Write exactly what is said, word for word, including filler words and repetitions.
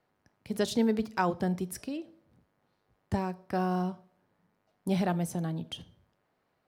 Keď začneme byť autentickí, tak uh, nehráme sa na nič.